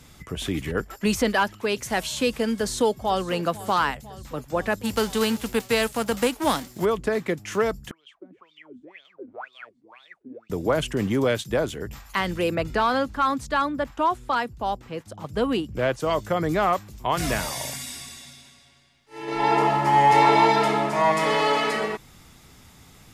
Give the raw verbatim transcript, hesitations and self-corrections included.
procedure. Recent earthquakes have shaken the so-called Ring of Fire. But what are people doing to prepare for the big one? We'll take a trip to the western U S desert. And Ray McDonald counts down the top five pop hits of the week. That's all coming up on Now.